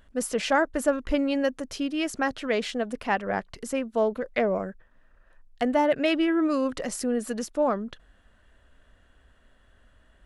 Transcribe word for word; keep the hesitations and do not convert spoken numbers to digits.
Mister Sharp is of opinion that the tedious maturation of the cataract is a vulgar error, and that it may be removed as soon as it is formed.